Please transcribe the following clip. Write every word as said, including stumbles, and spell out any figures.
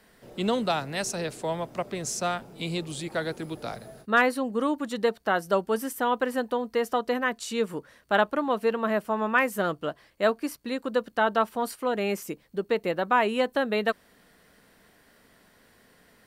E não dá, nessa reforma, para pensar em reduzir carga tributária. Mais um grupo de deputados da oposição apresentou um texto alternativo para promover uma reforma mais ampla. É o que explica o deputado Afonso Florense, do P T da Bahia, também da